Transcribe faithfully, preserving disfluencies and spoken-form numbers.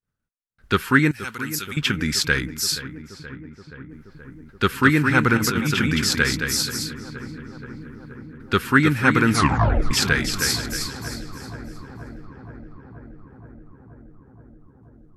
The free inhabitants of each of these states. The free inhabitants of each of these states. The free inhabitants of these states.